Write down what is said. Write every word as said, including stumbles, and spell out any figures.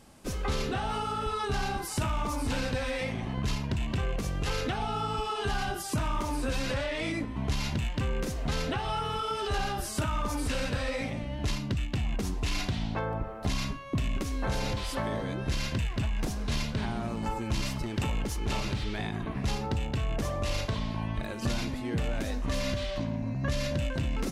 No love songs today. No love songs today. No love songs today. Spirit, housed in this temple known as man, as I'm pure light.